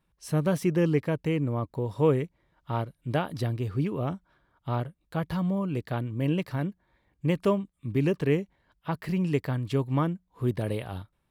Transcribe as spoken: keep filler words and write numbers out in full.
ᱥᱟᱫᱟᱥᱤᱫᱟᱹ ᱞᱮᱠᱟᱛᱮ ᱱᱚᱣᱟ ᱠᱚ ᱦᱚᱭ ᱟᱨ ᱫᱟᱜ ᱡᱟᱸᱜᱮ ᱦᱩᱭᱩᱜᱼᱟ ᱾ᱟᱨ ᱠᱟᱴᱷᱟᱢᱳ ᱞᱮᱠᱟᱱ ᱢᱮᱱᱞᱮᱠᱷᱟᱱ ᱱᱮᱛᱚᱜ ᱵᱤᱞᱟᱹᱛ ᱨᱮ ᱟᱹᱠᱷᱨᱤᱧ ᱞᱮᱠᱟᱱ ᱡᱳᱜᱢᱟᱱ ᱦᱩᱭ ᱫᱟᱲᱮᱭᱟᱜᱼᱟ ᱾